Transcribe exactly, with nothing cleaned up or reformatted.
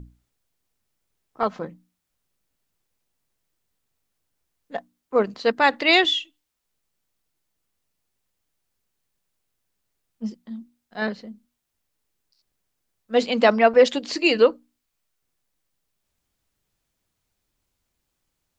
Qual foi? Não, pronto, é pá, três. Ah, sim. Mas então é melhor ver tudo seguido.